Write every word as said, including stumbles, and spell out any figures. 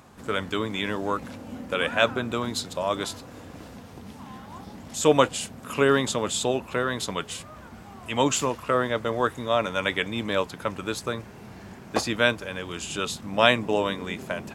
that I'm doing the inner work that I have been doing since August. So much clearing, so much soul clearing, so much emotional clearing I've been working on, and then I get an email to come to this thing, this event, and it was just mind-blowingly fantastic.